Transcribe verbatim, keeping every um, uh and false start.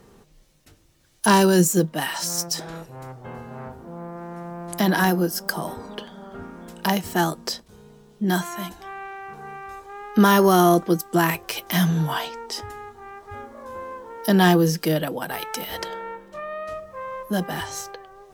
I was the best. And I was cold. I felt nothing. My world was black and white. And I was good at what I did. The best.